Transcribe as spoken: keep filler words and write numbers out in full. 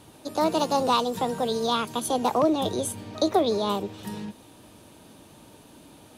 Ito talagang galing from Korea kasi the owner is a Korean.